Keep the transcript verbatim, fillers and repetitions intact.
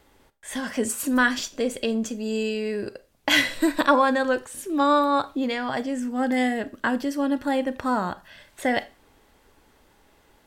so I can smash this interview. I want to look smart, you know, I just want to, I just want to play the part. So